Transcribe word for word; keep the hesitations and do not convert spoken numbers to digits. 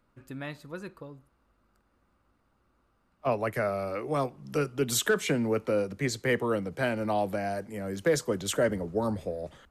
dimension. What's it called? Oh, like a well, the the description with the the piece of paper and the pen and all that. You know, he's basically describing a wormhole.